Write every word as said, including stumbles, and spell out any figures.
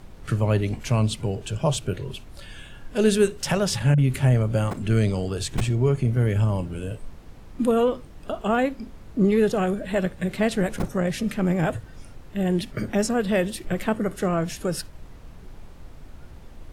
providing transport to hospitals. Elizabeth, tell us how you came about doing all this, because you're working very hard with it. Well, I knew that I had a, a cataract operation coming up, and as I'd had a couple of drives with